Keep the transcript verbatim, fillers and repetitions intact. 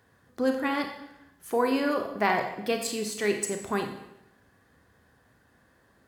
blueprint for you that gets you straight to point